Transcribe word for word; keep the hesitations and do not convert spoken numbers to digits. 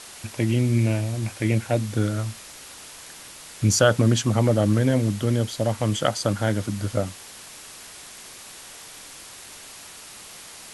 محتاجين محتاجين حد. من ساعة ما مشي محمد عبد المنعم والدنيا بصراحة مش أحسن حاجة في الدفاع.